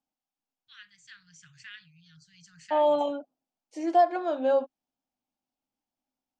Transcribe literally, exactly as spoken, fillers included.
画的像个小鲨鱼一样，所以叫鲨鱼座。哦，其实它根本没有